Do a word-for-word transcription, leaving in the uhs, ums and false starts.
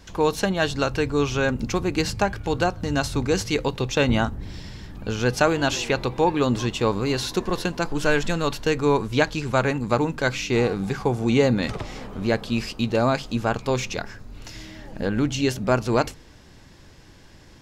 oceniać, dlatego że człowiek jest tak podatny na sugestie otoczenia, że cały nasz światopogląd życiowy jest w stu procentach uzależniony od tego, w jakich warunkach się wychowujemy, w jakich ideałach i wartościach. Ludzi jest bardzo łatwo